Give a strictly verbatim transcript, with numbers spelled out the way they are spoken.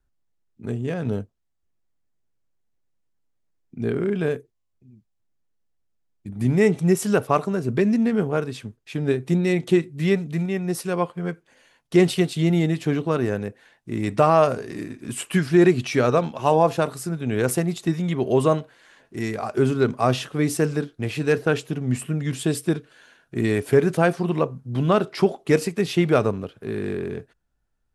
E, yani ne öyle dinleyen nesille farkındaysa ben dinlemiyorum kardeşim. Şimdi dinleyen ke- diyen, dinleyen nesile bakıyorum hep genç genç yeni yeni çocuklar yani. E, daha e, sütü üfleyerek içiyor adam. Hav Hav şarkısını dinliyor. Ya sen hiç dediğin gibi Ozan e, a- özür dilerim Aşık Veysel'dir, Neşet Ertaş'tır, Müslüm Gürses'tir, e, Ferdi Tayfur'dur. La. Bunlar çok gerçekten şey bir adamlar.